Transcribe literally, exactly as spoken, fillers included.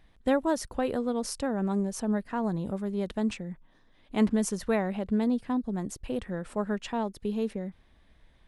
There was quite a little stir among the summer colony over the adventure, and Missus Ware had many compliments paid her for her child's behavior.